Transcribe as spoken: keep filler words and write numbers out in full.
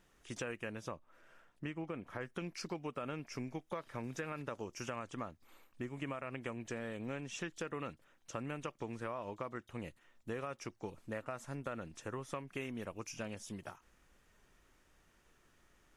기자회견에서 미국은 갈등 추구보다는 중국과 경쟁한다고 주장하지만 미국이 말하는 경쟁은 실제로는 전면적 봉쇄와 억압을 통해 내가 죽고 내가 산다는 제로섬 게임이라고 주장했습니다.